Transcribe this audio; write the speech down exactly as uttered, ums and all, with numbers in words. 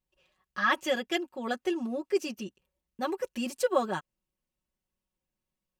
ആ ചെറുക്കൻ കുളത്തിൽ മൂക്ക് ചീറ്റി. നമുക്ക് തിരിച്ചു പോകാം.